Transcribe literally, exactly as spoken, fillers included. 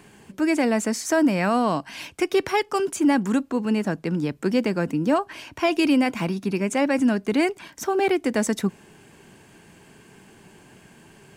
예쁘게 잘라서 수선해요. 특히 팔꿈치나 무릎 부분에 덧대면 예쁘게 되거든요. 팔 길이나 다리 길이가 짧아진 옷들은 소매를 뜯어서 좁